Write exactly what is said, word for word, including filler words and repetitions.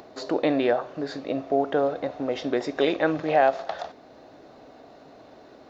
to India. This is importer information basically, and we have